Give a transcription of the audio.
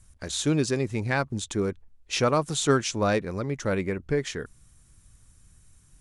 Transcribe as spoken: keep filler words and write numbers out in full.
As soon as anything happens to it, shut off the searchlight and let me try to get a picture.